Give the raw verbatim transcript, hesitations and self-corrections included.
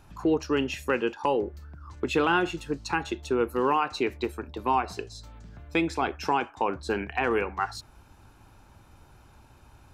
quarter inch threaded hole, which allows you to attach it to a variety of different devices, things like tripods and aerial masts.